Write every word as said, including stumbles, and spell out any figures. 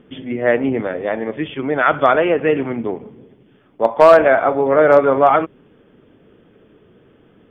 بهانهما، يعني ما فيش يومين عدوا عليا زي اليومين دول. وقال أبو هريرة رضي الله عنه